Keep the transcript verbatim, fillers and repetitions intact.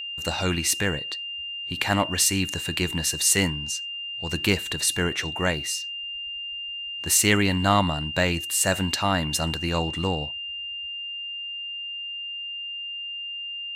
of the Holy Spirit, he cannot receive the forgiveness of sins or the gift of spiritual grace. The Syrian Naaman bathed seven times under the old law.